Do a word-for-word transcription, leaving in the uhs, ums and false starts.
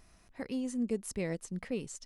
Her ease and good spirits increased.